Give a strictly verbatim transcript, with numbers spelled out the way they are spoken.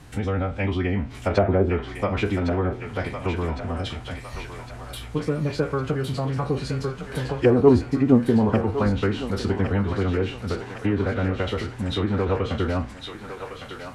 He's learning uh, angles of the game, how to tackle guys that are a lot more shifty than they were back at Hillsborough. What's the next step for Toby Osensami? How close is he for twenty-four? Yeah, Toby's he's going to get more comfortable playing in space. That's the big thing for him, because he plays on the edge. But he is a dynamic pass rusher, and so he's going to be able to help us on third down.